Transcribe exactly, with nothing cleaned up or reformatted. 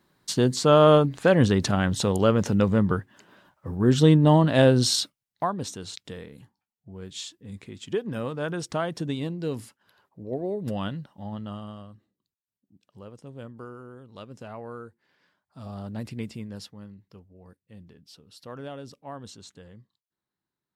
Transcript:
It's uh, Veterans Day time, so eleventh of November, originally known as Armistice Day, which, in case you didn't know, that is tied to the end of World War One on uh, eleventh of November, eleventh hour, uh, nineteen eighteen. That's when the war ended. So it started out as Armistice Day.